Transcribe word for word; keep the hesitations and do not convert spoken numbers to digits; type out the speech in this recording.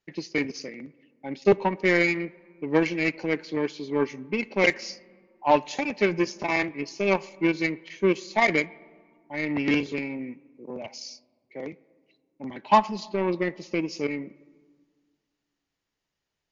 going to stay the same. I'm still comparing the version A clicks versus version B clicks. Alternative this time, instead of using two-sided, I am using less, okay? And my confidence interval is going to stay the same.